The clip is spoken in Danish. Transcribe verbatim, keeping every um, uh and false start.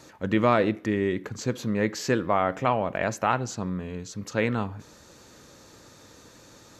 Og det var et, et koncept, som jeg ikke selv var klar over, da jeg startede som, som træner.